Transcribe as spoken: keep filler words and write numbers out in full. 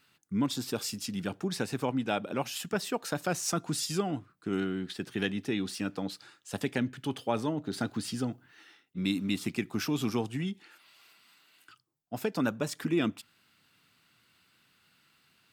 Manchester City-Liverpool, c'est assez formidable. Alors, je ne suis pas sûr que ça fasse cinq ou six ans que cette rivalité est aussi intense. Ça fait quand même plutôt trois ans que cinq ou six ans. Mais, mais c'est quelque chose aujourd'hui. En fait, on a basculé un petit